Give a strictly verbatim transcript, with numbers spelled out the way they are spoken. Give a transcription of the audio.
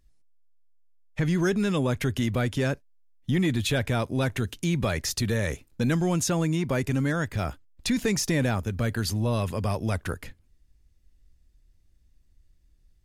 Have you ridden an electric e-bike yet? You need to check out Lectric E-Bikes today, the number one selling e-bike in America. Two things stand out that bikers love about Lectric.